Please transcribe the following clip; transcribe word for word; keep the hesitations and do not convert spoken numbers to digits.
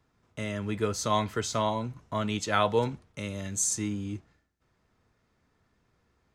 and we go song for song on each album and see